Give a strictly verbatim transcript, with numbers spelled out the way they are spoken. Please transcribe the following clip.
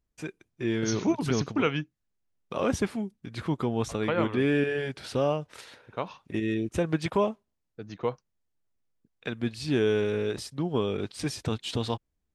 Tu sais, Et C'est euh, fou, tu mais sais, on c'est fou la commence... vie. Bah ouais, c'est fou. Et du coup, on commence à Incroyable. rigoler, tout ça. D'accord? Et tu sais, elle me dit quoi? T'as dit quoi? Elle me dit, euh, sinon, euh, tu sais, si t'en- tu t'en sors